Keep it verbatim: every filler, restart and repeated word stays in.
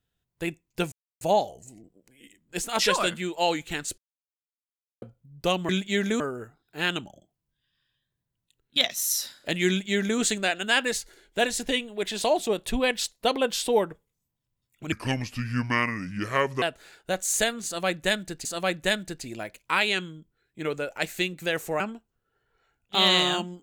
they devolve. It's not sure. just that you, oh, you can't speak dumber. You're losing your animal. Yes. And you're you're losing that. And that is that is the thing which is also a two-edged, double-edged sword. When it comes to humanity, you have that, that that sense of identity, of identity. Like, I am, you know, that I think, therefore I'm. Yeah. Um,